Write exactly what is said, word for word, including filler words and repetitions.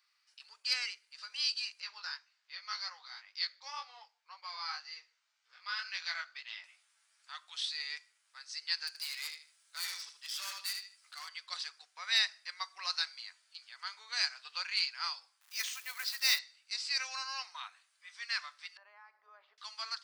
I muglieri, i famigli e i mutani. E magari care. E come non bavate? Manno i carabinieri. A così, mi ha insegnato a dire che io fu di soldi, che ogni cosa è colpa mia e maculata mia. Minchia, manco che era, Totorrina, oh. Io sono presidente, e se era uno normale. Mi finiva a vendere aglio e con